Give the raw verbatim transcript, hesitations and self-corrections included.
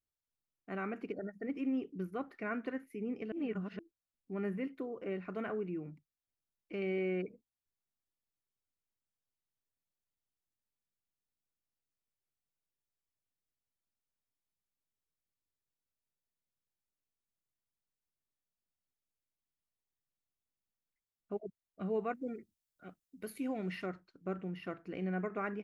انا عملت كده، انا استنيت ابني بالظبط كان عنده ثلاث سنين الى ابني يتهرب، ونزلته آه، الحضانه اول يوم. آه، هو هو برضو. آه، بصي هو مش شرط، برضو مش شرط، لان انا برضو عندي